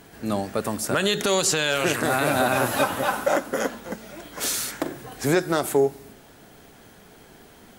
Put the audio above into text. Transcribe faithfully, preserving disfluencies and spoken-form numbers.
Non, pas tant que ça. Magnéto, Serge. Ah. Vous êtes nympho.